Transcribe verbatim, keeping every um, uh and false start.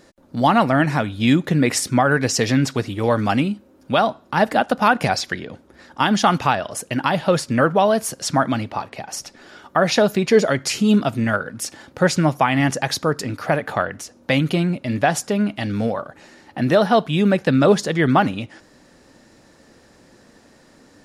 Want to learn how you can make smarter decisions with your money? Well, I've got the podcast for you. I'm Sean Pyles, and I host NerdWallet's Smart Money Podcast. Our show features our team of nerds, personal finance experts in credit cards, banking, investing, and more. And they'll help you make the most of your money